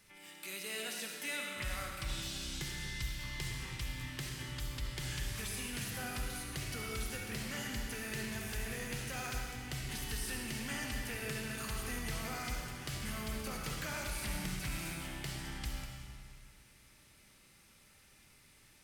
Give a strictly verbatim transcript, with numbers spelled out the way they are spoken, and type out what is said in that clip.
Que llega septiembre aquí, que si no estás todo es deprimente, me hace levitar, que estés en mi mente, lejos de mi hogar, me ha vuelto a tocar sin ti.